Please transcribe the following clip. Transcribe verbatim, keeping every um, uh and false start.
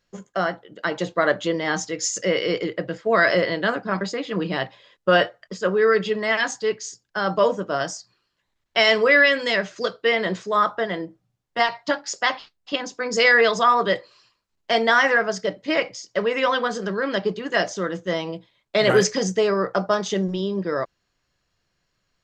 uh, I just brought up gymnastics uh, before in another conversation we had, but so we were gymnastics, uh, both of us, and we're in there flipping and flopping and back tucks, back handsprings, aerials, all of it. And neither of us got picked. And we're the only ones in the room that could do that sort of thing. And right. It was because they were a bunch of mean girls.